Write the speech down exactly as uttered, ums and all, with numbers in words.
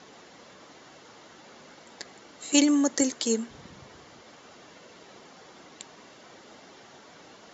фильм мотыльки